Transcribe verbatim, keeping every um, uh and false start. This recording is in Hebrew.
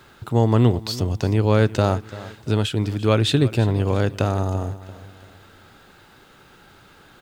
כמו אומנות, זאת אומרת, אני רואה את ה... זה משהו אינדיבידואלי שלי, כן, אני רואה את ה...